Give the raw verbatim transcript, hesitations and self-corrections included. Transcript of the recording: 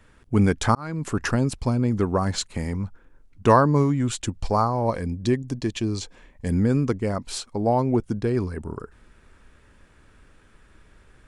When the time for transplanting the rice came, Dharmu used to plow and dig the ditches and mend the gaps along with the day laborer.